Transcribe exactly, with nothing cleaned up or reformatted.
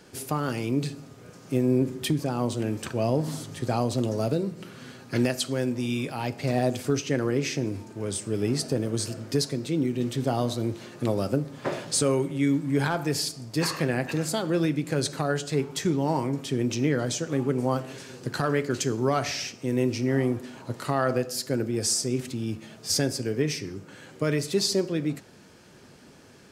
Fined in two thousand twelve, two thousand eleven, and that's when the iPad first generation was released, and it was discontinued in two thousand eleven. So you, you have this disconnect, and it's not really because cars take too long to engineer. I certainly wouldn't want the car maker to rush in engineering a car that's going to be a safety-sensitive issue, but it's just simply because